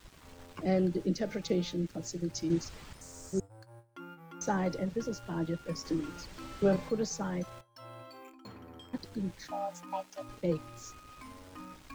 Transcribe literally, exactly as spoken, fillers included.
and interpretation facilities, side and business budget estimates were put aside in trust dates.